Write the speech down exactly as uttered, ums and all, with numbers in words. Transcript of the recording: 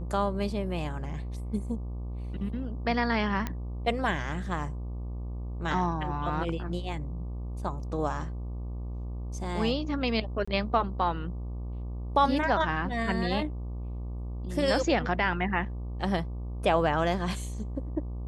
ก็ไม่ใช่แมวนะ อืม เป็นอะไรคะ? เป็นหมาค่ะ หมอ๋าพันธุ์ อ Pomeranian สอง ตัว ใชอุ๊ย ่ ทำไมมีแต่คนเลี้ยงปอม ๆ พีปอม ่ น่าเหรอคะ รักนะ พันธุ์นี้? อืม คือ แล้วเสียงเขาดังไหมคะ? เออ แจ๋วแหววเลยค่ะ